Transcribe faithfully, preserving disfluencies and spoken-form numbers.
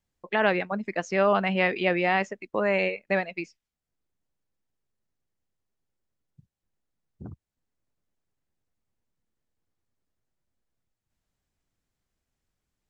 Claro, había bonificaciones y, ha- y había ese tipo de, de beneficios.